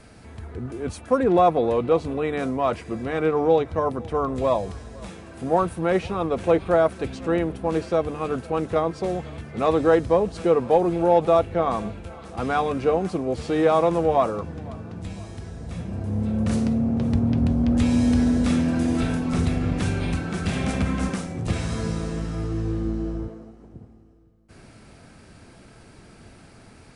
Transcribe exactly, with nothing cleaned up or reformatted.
It's pretty level, though. It doesn't lean in much, but man, it'll really carve a turn well. For more information on the Playcraft Extreme twenty-seven hundred Twin Console and other great boats, go to boating world dot com. I'm Alan Jones, and we'll see you out on the water.